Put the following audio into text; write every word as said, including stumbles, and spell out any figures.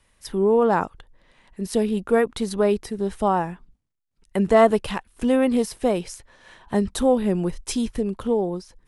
were all out, and so he groped his way to the fire. And there the cat flew in his face, and tore him with teeth and claws.